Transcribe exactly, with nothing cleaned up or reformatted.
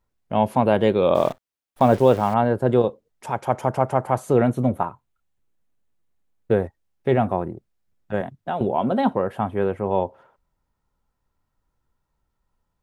然后放在这个放在桌子上，然后它就歘歘歘歘歘歘四个人自动发，对，非常高级。对，但我们那会儿上学的时候，